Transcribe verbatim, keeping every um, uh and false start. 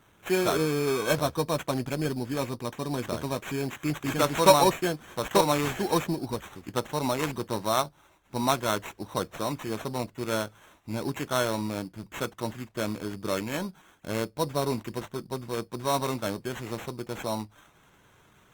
Ewa Kopacz, pani premier, mówiła, że Platforma jest tak. gotowa przyjąć pięć tysięcy sto osiem, Platforma już stu ośmiu uchodźców. I Platforma jest gotowa pomagać uchodźcom, czyli osobom, które uciekają przed konfliktem zbrojnym, pod warunki, pod, pod, pod dwoma warunkami. Po pierwsze, że osoby te są